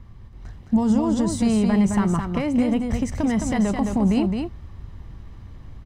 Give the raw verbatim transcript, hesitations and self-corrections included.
Bonjour, je suis Vanessa Marquez, directrice commerciale de Confondi.